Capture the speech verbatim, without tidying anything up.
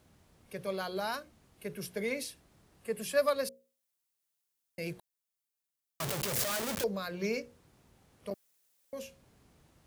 και το Λαλά και τους τρεις και τους έβαλε το κεφάλι, το μαλλί, το